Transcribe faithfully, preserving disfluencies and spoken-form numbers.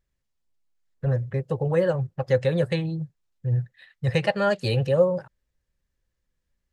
Nên là kiểu tôi cũng quý luôn, mặc dù kiểu nhiều khi ừ, nhiều khi cách nó nói chuyện kiểu